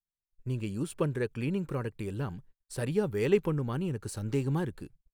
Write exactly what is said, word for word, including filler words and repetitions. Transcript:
நீங்க யூஸ் பண்ற cleaning product எல்லாம் சரியா வேலை பண்ணுமான்னு எனக்கு சந்தேகமா இருக்கு.